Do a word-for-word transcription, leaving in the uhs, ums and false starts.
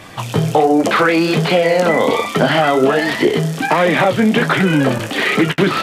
Oh, pray tell, how was it? I haven't a clue. It was